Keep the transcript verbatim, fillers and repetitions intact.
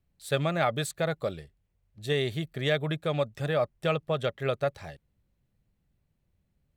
ସେମାନେ ଆବିଷ୍କାର କଲେ, ଯେ ଏହି କ୍ରିୟାଗୁଡ଼ିକ ମଧ୍ୟରେ ଅତ୍ୟଳ୍ପ ଜଟିଳତା ଥାଏ ।